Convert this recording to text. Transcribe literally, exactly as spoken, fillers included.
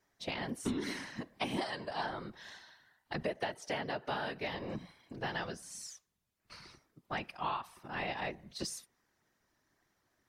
chance. And um, I bit that stand-up bug, and then I was like off. I, I just